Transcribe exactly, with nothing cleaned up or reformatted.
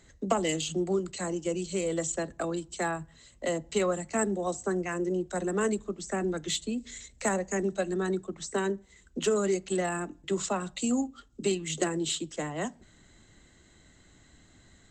بەڵێ ژنبوون کاریگەری هەیە لەسەر ئەوەی کە پێوەرەکان بۆ هەڵسەنگاندنی پەرلەمانی کوردستان بەگشتی کارەکانی پەرلەمانی کوردستان جۆرێک لە دووفاقی و بێوجدانیشی تایە.